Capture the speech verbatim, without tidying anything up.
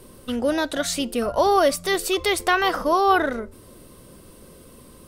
Ningún otro sitio. ¡Oh, este sitio está mejor!